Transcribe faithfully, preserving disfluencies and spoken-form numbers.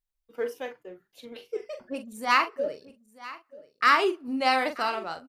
Perspective. Exactly. Exactly. I never thought about